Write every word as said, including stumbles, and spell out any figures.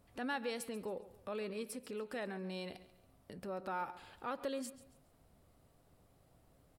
Tämän viestin, kun olin itsekin lukenut, niin tuota, ajattelin